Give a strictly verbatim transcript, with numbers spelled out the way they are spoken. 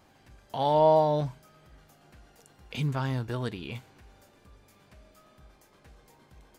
all inviolability.